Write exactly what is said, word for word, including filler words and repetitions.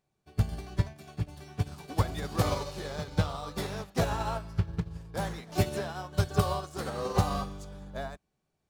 When you're broken, all you've got, and you kicked out the doors that are locked. And